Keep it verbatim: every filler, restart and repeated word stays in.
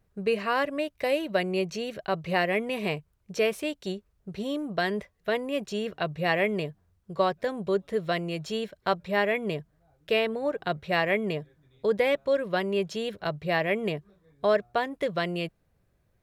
बिहार में कई वन्यजीव अभयारण्य हैं, जैसे कि भीमबंध वन्यजीव अभयारण्य, गौतम बुद्ध वन्यजीव अभयारण्य, कैमूर अभयारण्य, उदयपुर वन्यजीव अभयारण्य और पंत वन्य